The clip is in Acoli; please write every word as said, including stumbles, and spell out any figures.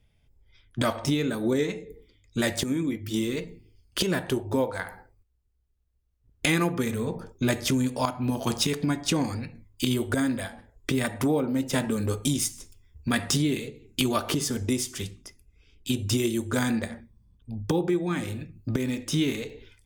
dok tye lawer, lacung i wi pye ki latuk goga. En obedo lacung i ot moko cik macon i Uganda pi adwol me Chadondo East ma tye i Wakiso District i dye Uganda. Bobi Wine bene tye